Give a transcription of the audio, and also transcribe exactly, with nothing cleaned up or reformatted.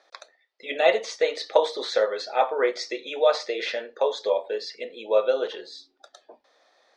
The United States Postal Service operates the Ewa Station Post Office in Ewa Villages.